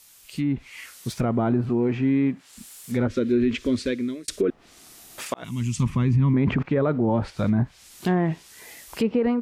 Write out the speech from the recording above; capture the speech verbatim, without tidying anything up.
que os trabalhos hoje, graças a Deus, a gente consegue não escolher. A Maju só faz realmente o que ela gosta, né? É. Porque querendo